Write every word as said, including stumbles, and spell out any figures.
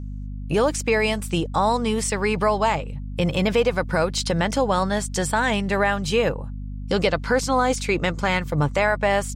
You'll experience the all-new Cerebral Way, an innovative approach to mental wellness designed around you. You'll get a personalized treatment plan from a therapist,